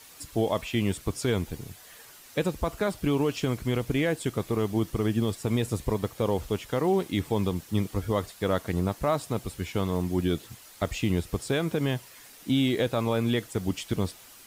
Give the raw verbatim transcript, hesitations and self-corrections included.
по общению с пациентами. Этот подкаст приурочен к мероприятию, которое будет проведено совместно с продокторов точка ру и фондом профилактики рака «Не напрасно», посвященным он будет общению с пациентами. И эта онлайн-лекция будет четырнадцатого